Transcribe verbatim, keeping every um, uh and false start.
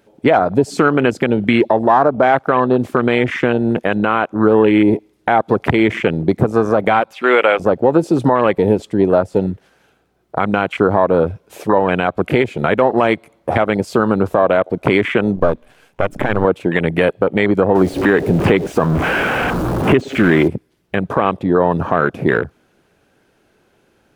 yeah, this sermon is going to be a lot of background information and not really application, because as I got through it, I was like, well, this is more like a history lesson. I'm not sure how to throw in application. I don't like having a sermon without application, but that's kind of what you're going to get. But maybe the Holy Spirit can take some history and prompt your own heart here.